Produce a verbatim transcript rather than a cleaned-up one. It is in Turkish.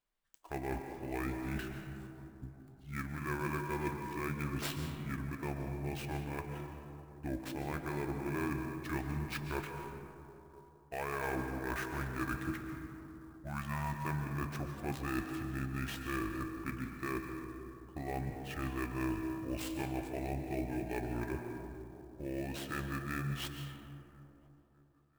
kadar kolay değil. yirmi levele kadar güzel gelirsin. yirmiden ondan sonra doksana kadar böyle canın çıkar. Bayağı uğraşman gerekir. O yüzden zaten millet çok fazla etkinliğinde işte hep birlikte klan şeylerine, bosslarına falan dalıyorlar böyle. O senin dediğin işte